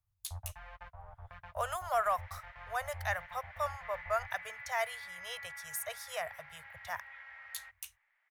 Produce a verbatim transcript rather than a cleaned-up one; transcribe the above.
Onumerak wani ƙarfafan babban abin tarihi ne da ke tsakiyar Abeokuta.